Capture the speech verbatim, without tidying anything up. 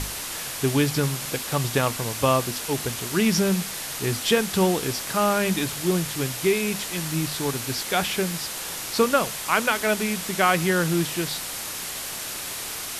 The wisdom that comes down from above is open to reason, is gentle, is kind, is willing to engage in these sort of discussions. So no, I'm not going to be the guy here who's just